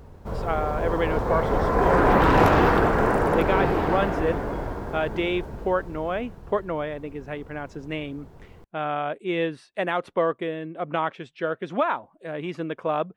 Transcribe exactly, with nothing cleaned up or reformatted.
Uh, everybody knows Barstool Sports. The guy who runs it, uh, Dave Portnoy, Portnoy, I think is how you pronounce his name, uh, is an outspoken, obnoxious jerk as well. Uh, he's in the club.